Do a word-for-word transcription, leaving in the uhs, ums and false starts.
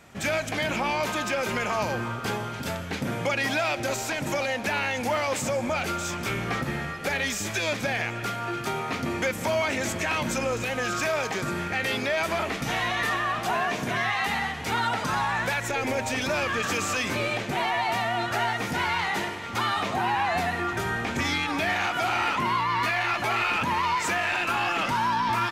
Judgment hall to judgment hall. But he loved a sinful and dying world so much that he stood there before his counselors and his judges, and he never, never said a word. That's how much he loved us, you see. He never said a word. He never, never said a word.